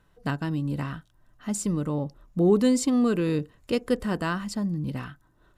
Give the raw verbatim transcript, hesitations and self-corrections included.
나감이니라 하심으로 모든 식물을 깨끗하다 하셨느니라.